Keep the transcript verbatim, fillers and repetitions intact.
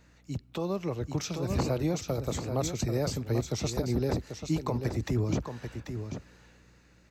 y todos los recursos todos necesarios los recursos para transformar necesarios sus ideas en proyectos sostenibles y competitivos. Y competitivos.